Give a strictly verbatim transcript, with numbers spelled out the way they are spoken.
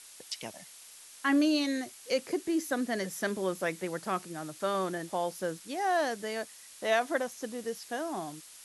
together? I mean, it could be something as simple as, like, they were talking on the phone and Paul says, "Yeah, they they offered us to do this film."